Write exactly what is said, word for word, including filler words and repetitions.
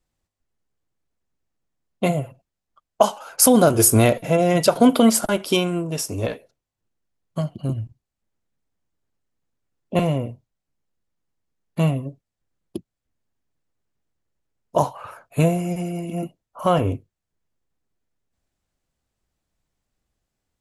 ええ。あ、そうなんですね。ええ、じゃあ本当に最近ですね。うんうん。ええ、ええ。あ、へえ、はい。